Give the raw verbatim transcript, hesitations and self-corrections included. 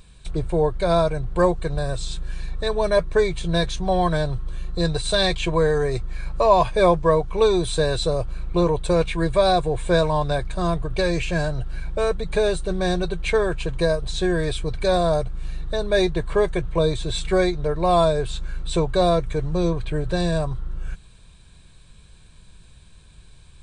before God in brokenness. And when I preached the next morning in the sanctuary, oh, hell broke loose as a little touch of revival fell on that congregation uh, because the men of the church had gotten serious with God and made the crooked places straight in their lives so God could move through them.